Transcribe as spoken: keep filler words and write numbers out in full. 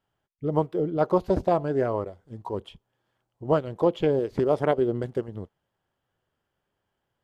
La, monte- la costa está a media hora en coche. Bueno, en coche, si vas rápido, en veinte minutos.